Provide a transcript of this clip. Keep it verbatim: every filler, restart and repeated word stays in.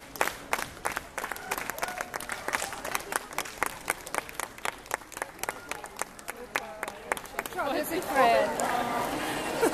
Ciao, this is Fred.